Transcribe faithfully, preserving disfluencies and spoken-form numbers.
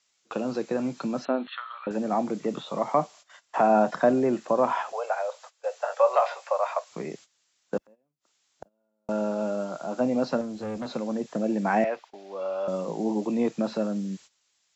كلام زي كده ممكن مثلا تشغل أغاني لعمرو دياب الصراحة، هتخلي الفرح ولع يا اسطى بجد، هتولع في الفرح حرفيا. آه، أغاني مثلا زي مثلا أغنية تملي معاك و- وأغنية مثلا